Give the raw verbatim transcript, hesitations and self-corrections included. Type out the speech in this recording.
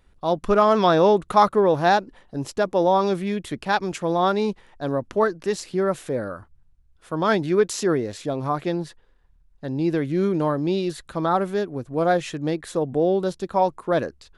I'll put on my old cockerel hat and step along of you to Captain Trelawney and report this here affair. For mind you, it's serious, young Hawkins, and neither you nor me's come out of it with what I should make so bold as to call credit.